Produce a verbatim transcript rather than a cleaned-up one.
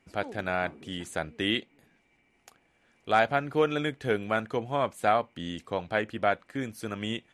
พัฒนาที่สันติหลายพันคนระลึกถึงวันครบรอบยี่สิบปีของภัยพิบัติคลื่นสึนามิ